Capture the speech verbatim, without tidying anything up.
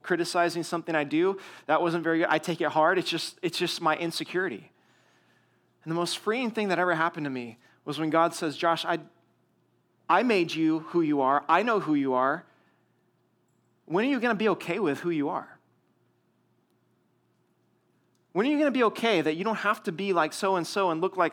criticizing something I do, that wasn't very good. I take it hard. It's just, it's just my insecurity. And the most freeing thing that ever happened to me was when God says, Josh, I, I made you who you are. I know who you are. When are you going to be okay with who you are? When are you going to be okay that you don't have to be like so-and-so and look like